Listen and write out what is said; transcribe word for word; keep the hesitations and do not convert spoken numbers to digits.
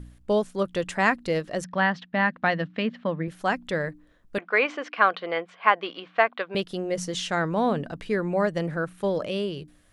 Both looked attractive as glassed back by the faithful reflector, but Grace's countenance had the effect of making Missus Charmon appear more than her full age.